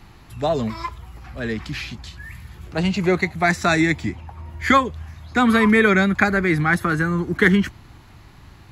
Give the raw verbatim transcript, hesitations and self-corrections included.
balão. Olha aí, que chique. Pra gente ver o que, que vai sair aqui. Show? Estamos aí melhorando cada vez mais, fazendo o que a gente